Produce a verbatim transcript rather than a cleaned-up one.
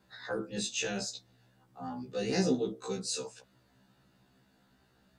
hurt in his chest. Um, but he hasn't looked good so far.